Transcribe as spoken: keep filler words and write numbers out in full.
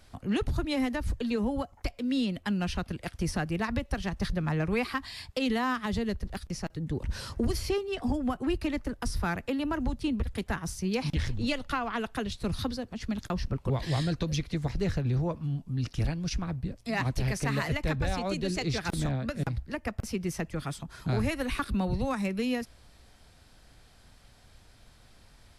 لو بروميير هدف اللي هو تأمين النشاط الاقتصادي، العباد ترجع تخدم على رواحها إلى عجلة الاقتصاد تدور. والثاني هو وكالة الأسفار اللي مربوطين بالقطاع السياحي يلقاو على الأقل يشتروا خبزة مش ما يلقاوش بالكل. وعملت اوبجيكتيف واحد آخر اللي هو الكيران مش معبية. يعطيك الصحة، لا كاباسيتي دو ساتوراسيون بالضبط، لا كاباسيتي دو ساتوراسيون. وهذا الحق موضوع هذايا